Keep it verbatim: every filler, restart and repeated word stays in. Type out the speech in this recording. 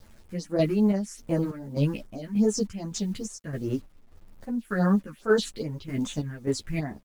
His readiness in learning and his attention to study confirmed the first intention of his parents.